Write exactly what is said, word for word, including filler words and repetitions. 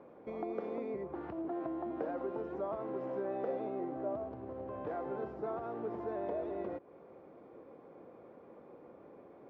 There is a song we sing. There is a song we sing.